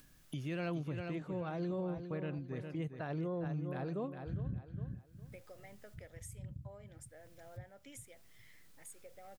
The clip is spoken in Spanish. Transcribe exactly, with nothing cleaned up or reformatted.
¿Hicieron algún festejo, algo? algo? ¿Fueron de fiesta, fiesta algo, algo, algo? ¿Algo? ¿Algo? Te comento que recién hoy nos han dado la noticia, así que tengo